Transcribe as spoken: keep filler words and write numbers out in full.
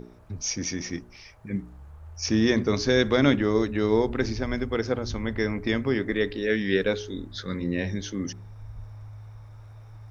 Sí, sí, sí. En- Sí, entonces, bueno, yo, yo precisamente por esa razón me quedé un tiempo. Yo quería que ella viviera su, su niñez en su